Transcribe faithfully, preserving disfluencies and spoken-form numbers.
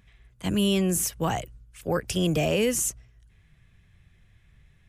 That means, what, fourteen days?